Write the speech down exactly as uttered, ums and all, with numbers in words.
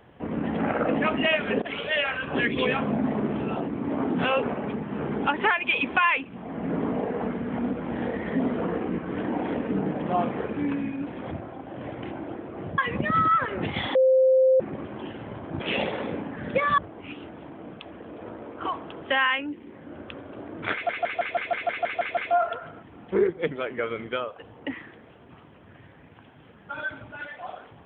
I'm trying to get your face. Oh no! Yeah. Thanks. Seems like goes on the dot.